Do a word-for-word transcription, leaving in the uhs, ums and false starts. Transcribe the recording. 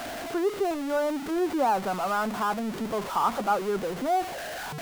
freaking your enthusiasm around having people talk about your business